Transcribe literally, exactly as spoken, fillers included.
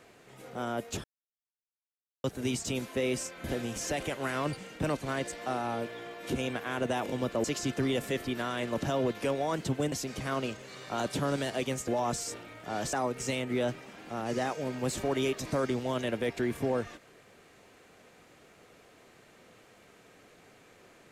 uh, both of these teams faced in the second round. Pendleton Heights uh, came out of that one with a sixty-three to fifty-nine. Lapel would go on to win the Madison County uh, tournament against the loss uh, Alexandria. Uh, that one was forty-eight to thirty-one and a victory for